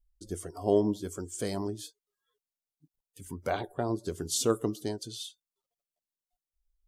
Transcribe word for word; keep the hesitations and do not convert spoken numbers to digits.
different homes, different families, different backgrounds, different circumstances.